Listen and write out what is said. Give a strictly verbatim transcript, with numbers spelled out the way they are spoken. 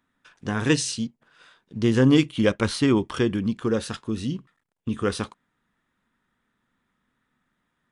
d'un récit des années qu'il a passées auprès de Nicolas Sarkozy. Nicolas Sarkozy